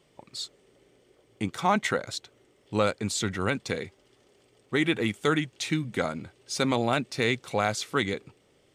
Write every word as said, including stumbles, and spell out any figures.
In contrast, La Insurgente rated a thirty-two gun Semillante-class frigate